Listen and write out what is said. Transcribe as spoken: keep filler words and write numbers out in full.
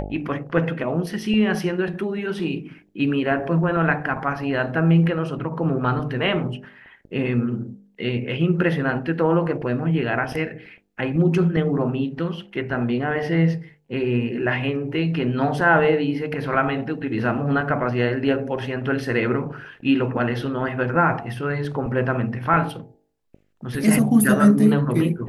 y pues puesto que aún se siguen haciendo estudios y, y mirar, pues bueno, la capacidad también que nosotros como humanos tenemos. Em, eh, es impresionante todo lo que podemos llegar a hacer. Hay muchos neuromitos que también a veces eh, la gente que no sabe dice que solamente utilizamos una capacidad del diez por ciento del cerebro, y lo cual eso no es verdad, eso es completamente falso. No sé si has Eso escuchado algún justamente, eh, neuromito.